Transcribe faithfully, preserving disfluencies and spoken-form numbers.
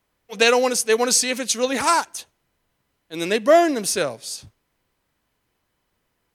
they don't want to, they want to see if it's really hot. And then they burn themselves.